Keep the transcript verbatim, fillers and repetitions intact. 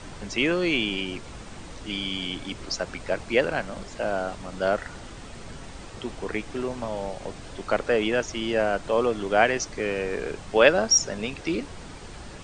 vencido y, y, y pues a picar piedra, ¿no? O sea, mandar tu currículum o, o tu carta de vida así a todos los lugares que puedas en LinkedIn